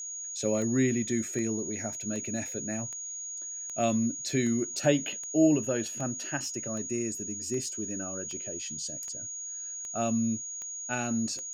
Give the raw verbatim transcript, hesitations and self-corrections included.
So I really do feel that we have to make an effort now um, to take all of those fantastic ideas that exist within our education sector um, and